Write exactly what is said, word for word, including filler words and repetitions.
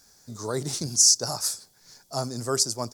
grating stuff um, in verses one